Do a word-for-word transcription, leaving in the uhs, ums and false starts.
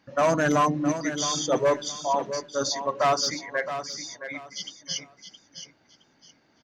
known along with its suburbs, forms the Sivakasi electorate district.